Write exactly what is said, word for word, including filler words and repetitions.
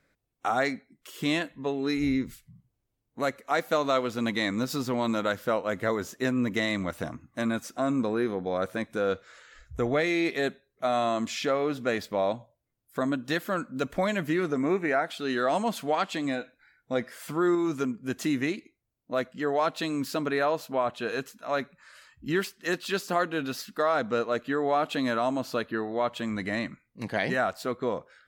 I can't believe, like, I felt I was in the game. This is the one that I felt like I was in the game with him. And it's unbelievable. I think the the way it um, shows baseball from a different, the point of view of the movie, actually, you're almost watching it like through the the T V. Like you're watching somebody else watch it. It's like, you're, it's just hard to describe, but like you're watching it almost like you're watching the game. Okay. Yeah, it's so cool.